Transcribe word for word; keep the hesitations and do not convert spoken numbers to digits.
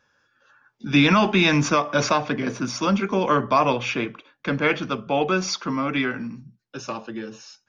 The anal bean esophagus is cylindrical or bottle-shaped compared to the bulbous Chromadorean esophagus.